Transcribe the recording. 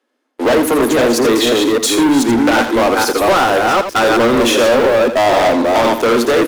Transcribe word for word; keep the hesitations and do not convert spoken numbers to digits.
right from the train station to the back lot of Six Flags. I learned the show um, on Thursday